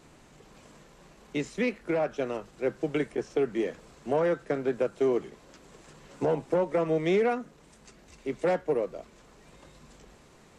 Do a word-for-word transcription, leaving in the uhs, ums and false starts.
I svih građana Republike Srbije, mojoj kandidaturi, mom programu mira i preporoda,